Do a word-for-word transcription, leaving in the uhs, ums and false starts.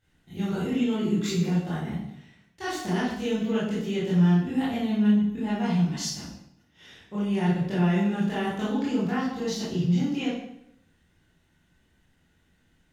jonka ydin oli yksinkertainen. Tästä lähtien tulette tietämään yhä enemmän yhä vähemmästä. Oli järkyttävää ymmärtää, että lukion päättyessä ihmisen tie